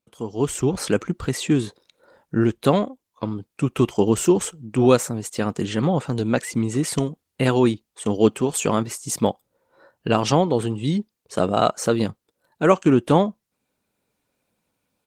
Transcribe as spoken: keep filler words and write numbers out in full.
Notre ressource la plus précieuse. Le temps, comme toute autre ressource, doit s'investir intelligemment afin de maximiser son R O I, son retour sur investissement. L'argent dans une vie, ça va, ça vient. Alors que le temps,